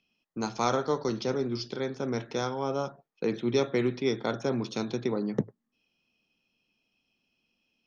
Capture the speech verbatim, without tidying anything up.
Nafarroako kontserba industriarentzat merkeagoa da zainzuriak Perutik ekartzea Murchantetik baino.